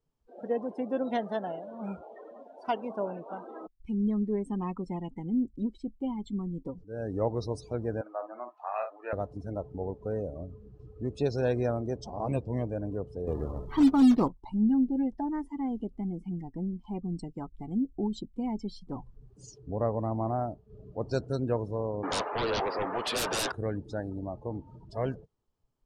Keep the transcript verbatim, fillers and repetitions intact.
그래도 저희들은 괜찮아요. 살기 좋으니까. 백령도에서 나고 자랐다는 육십 대 아주머니도 네, 여기서 살게 된다면 다 우리와 같은 생각 먹을 거예요. 육지에서 얘기하는 게 전혀 동요되는 게 없어요. 여기는. 한 번도 백령도를 떠나 살아야겠다는 생각은 해본 적이 없다는 오십 대 아저씨도 뭐라고나 마나 어쨌든 여기서 여기서 못 쳐야 돼. 그럴 입장이니만큼 절대